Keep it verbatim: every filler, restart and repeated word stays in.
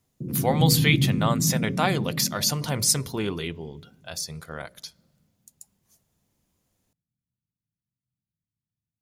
Formal speech and non-standard dialects are sometimes simply labeled as incorrect.